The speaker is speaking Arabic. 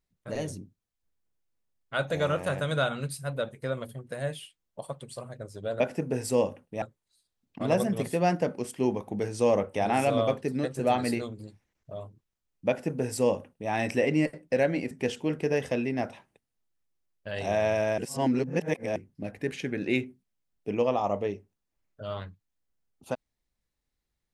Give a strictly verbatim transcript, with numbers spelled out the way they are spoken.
ايوه. لازم. حتى جربت آه اعتمد على نوتس حد قبل كده، ما فهمتهاش واخدته بصراحه كان زباله. بكتب بهزار يعني. وانا لازم برضو نفس. تكتبها انت باسلوبك وبهزارك. يعني انا لما بالظبط، بكتب نوتس حته بعمل ايه؟ الاسلوب دي. اه. بكتب بهزار، يعني تلاقيني رامي في كشكول كده يخليني اضحك. ايوه. آه رسام لغتك، ما اكتبش بالايه، باللغه العربيه. اه.